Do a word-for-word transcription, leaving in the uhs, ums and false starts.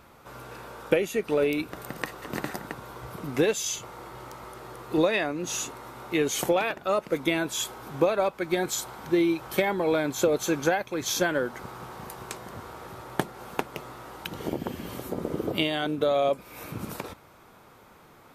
Basically, this lens is flat up against, butt up against the camera lens, so it's exactly centered. And uh,